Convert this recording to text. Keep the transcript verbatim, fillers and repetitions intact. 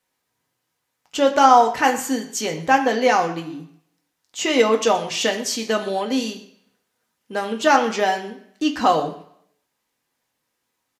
这道看似简单的料理，却有种神奇的魔力，能让人一口